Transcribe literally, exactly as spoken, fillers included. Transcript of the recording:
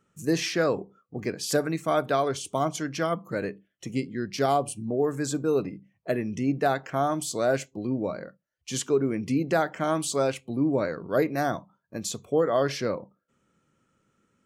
This show will get a seventy-five dollars sponsored job credit to get your jobs more visibility at Indeed.com slash Blue Wire. Just go to Indeed.com slash Blue Wire right now and support our show.